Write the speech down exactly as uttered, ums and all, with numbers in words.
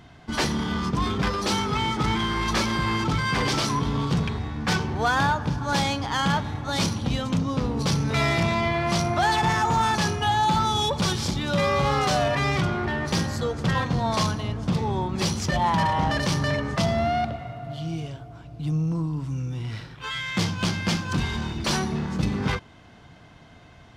Wild thing, I think you move me, but I wanna know for sure. So come on and hold me tight. Yeah, you move me.